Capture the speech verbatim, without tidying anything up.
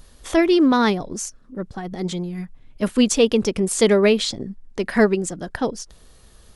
Thirty miles, replied the engineer, if we take into consideration the curvings of the coast.